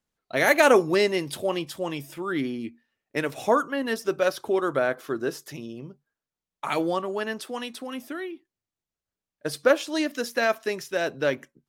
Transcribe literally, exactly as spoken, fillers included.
Like, I got to win in twenty twenty-three. And if Hartman is the best quarterback for this team, I want to win in twenty twenty-three. Especially if the staff thinks that, like,